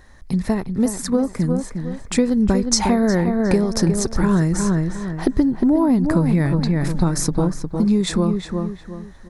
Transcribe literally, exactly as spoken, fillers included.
In fact, Missus Wilkins, driven by terror, guilt, and surprise, had been more incoherent, if possible, than usual.